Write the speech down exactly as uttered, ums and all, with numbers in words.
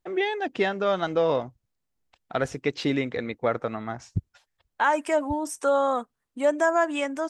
Bien, aquí ando, ando, ahora sí que chilling en mi cuarto nomás. Ay, qué gusto. Yo andaba viendo